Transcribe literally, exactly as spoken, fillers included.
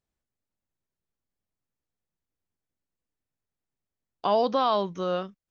Aa, o da aldı.